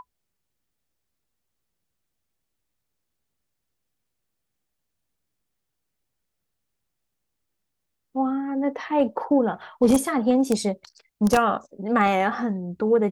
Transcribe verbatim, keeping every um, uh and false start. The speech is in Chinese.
哇，那太酷了！我觉得夏天其实你知道买很多的